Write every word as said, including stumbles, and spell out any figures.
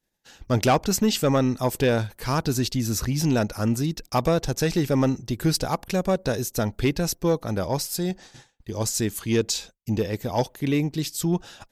Man glaubt es nicht, wenn man auf der Karte sich dieses Riesenland ansieht, aber tatsächlich, wenn man die Küste abklappert, da ist Sankt Petersburg an der Ostsee. Die Ostsee friert in der Ecke auch gelegentlich zu,